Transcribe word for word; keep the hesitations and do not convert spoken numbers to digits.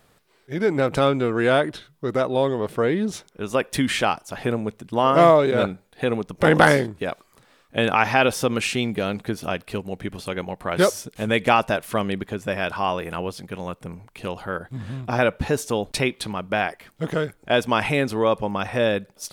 He didn't have time to react with that long of a phrase. It was like two shots. I hit him with the line. Oh, yeah. And then hit him with the bullets. Bang, bang. Yep. And I had a submachine gun because I'd killed more people, so I got more prizes. Yep. And they got that from me because they had Holly, and I wasn't going to let them kill her. Mm-hmm. I had a pistol taped to my back. Okay. As my hands were up on my head,